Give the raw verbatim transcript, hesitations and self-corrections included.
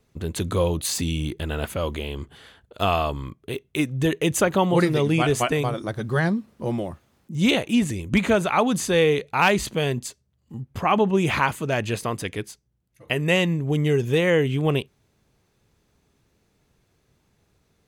than to go see an N F L game. Um, it, it it's like almost an elitist by, by, thing. By like a grand or more? Yeah, easy. Because I would say I spent probably half of that just on tickets. And then when you're there, you want to